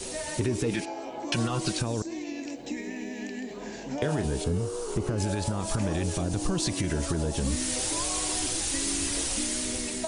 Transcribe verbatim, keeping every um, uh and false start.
It is a decision not to tolerate their religion because it is not permitted by the persecutor's religion.